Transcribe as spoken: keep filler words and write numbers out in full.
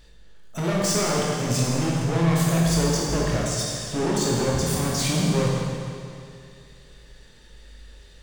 Alongside these unique one-off episodes of podcasts, you'll also be able to find student work